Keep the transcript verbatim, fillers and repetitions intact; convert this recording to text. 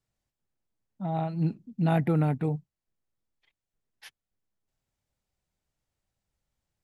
NATO NATO